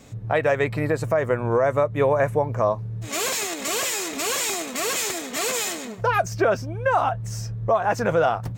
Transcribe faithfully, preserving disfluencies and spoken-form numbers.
Hey David, can you do us a favour and rev up your F one car? That's just nuts! Right, that's enough of that.